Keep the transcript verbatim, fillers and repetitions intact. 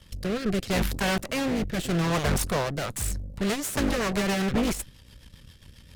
De bekräftar att en i personalen skadats. Polisen jagar en misstänkt